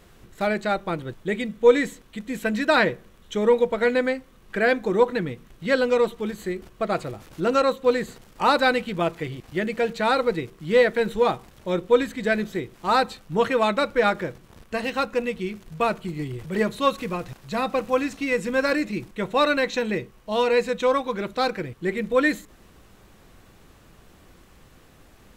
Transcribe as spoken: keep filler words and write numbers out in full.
साढ़े चार पाँच बजे। लेकिन पुलिस कितनी संजीदा है चोरों को पकड़ने में, क्राइम को रोकने में, यह लंगरहौस पुलिस से पता चला। लंगरहौस पुलिस आज आने की बात कही, यानी कल चार बजे ये ऑफेंस हुआ और पुलिस की जानिब से आज मौके वारदात पे आकर तहकीकात करने की बात की गई है। बड़ी अफसोस की बात है, जहां पर पुलिस की ये जिम्मेदारी थी कि फौरन एक्शन ले और ऐसे चोरों को गिरफ्तार करें, लेकिन पुलिस